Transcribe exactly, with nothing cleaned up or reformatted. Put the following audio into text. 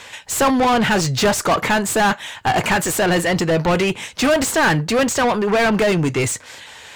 Someone has just got cancer. Uh, a cancer cell has entered their body. Do you understand? Do you understand what, where I'm going with this?